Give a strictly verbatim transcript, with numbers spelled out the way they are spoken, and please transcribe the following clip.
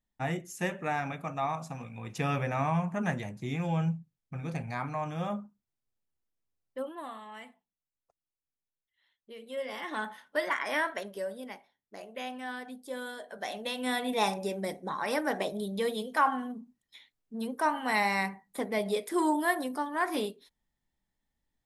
Đấy, xếp ra mấy con đó xong rồi ngồi chơi với nó rất là giải trí luôn, mình có thể ngắm nó nữa. Đúng rồi, kiểu như là hả, với lại á bạn kiểu như là bạn đang ờ, đi chơi ờ, bạn đang ờ, đi làm về mệt mỏi á, và bạn nhìn vô những con những con mà thật là dễ thương á, những con đó thì